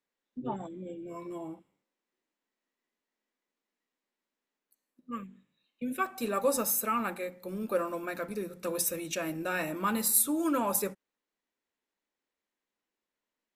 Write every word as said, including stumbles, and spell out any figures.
No, no, no, no. No. Infatti la cosa strana che comunque non ho mai capito di tutta questa vicenda è, ma nessuno si è